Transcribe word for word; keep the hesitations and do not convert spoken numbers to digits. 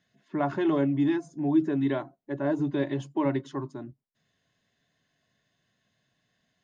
Flageloen bidez mugitzen dira, eta ez dute esporarik sortzen.